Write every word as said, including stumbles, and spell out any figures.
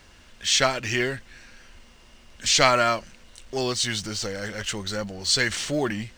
shot here, shot out. Well, let's use this like, actual example. We'll say forty.